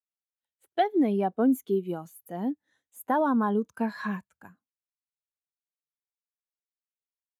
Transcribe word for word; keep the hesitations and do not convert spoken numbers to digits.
W pewnej japońskiej wiosce stała malutka chatka.